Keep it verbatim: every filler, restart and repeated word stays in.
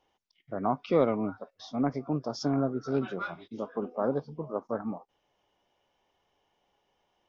Ranocchio era l'unica persona che contasse nella vita del giovane, dopo il padre che purtroppo era morto.